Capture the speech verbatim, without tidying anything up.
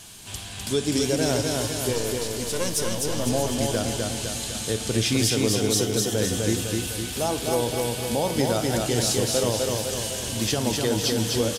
Due tipi di carattere che differenziano, una morbida e precisa, quello che siete belli, l'altro morbida anch'esso, però diciamo che è il cinque